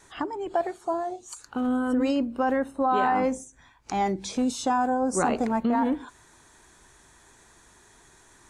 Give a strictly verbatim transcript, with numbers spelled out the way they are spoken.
how many butterflies? Um, Three butterflies yeah. and two shadows, right. something like mm-hmm. that.